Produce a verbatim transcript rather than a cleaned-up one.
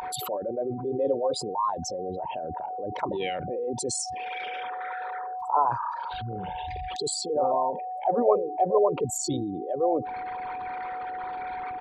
asked for it, and then he made it worse and lied saying there's a haircut. Like, come on. Yeah. It just, uh, just, you know, everyone, everyone could see, everyone...